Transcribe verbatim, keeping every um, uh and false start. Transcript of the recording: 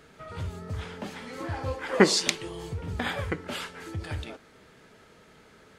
You don't have a pussy.